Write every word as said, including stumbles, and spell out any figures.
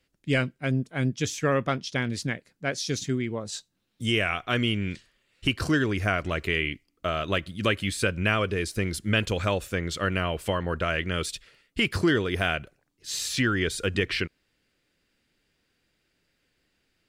Yeah, and and just throw a bunch down his neck. That's just who he was. Yeah, I mean, he clearly had like a uh, like like you said. Nowadays, things mental health things are now far more diagnosed. He clearly had serious addiction.